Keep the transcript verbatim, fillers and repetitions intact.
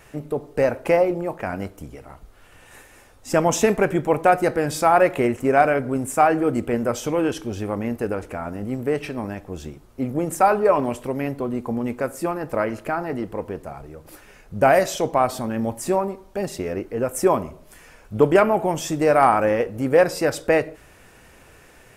Perché il mio cane tira. Siamo sempre più portati a pensare che il tirare al guinzaglio dipenda solo ed esclusivamente dal cane, ed invece non è così. Il guinzaglio è uno strumento di comunicazione tra il cane ed il proprietario. Da esso passano emozioni, pensieri ed azioni. Dobbiamo considerare diversi aspetti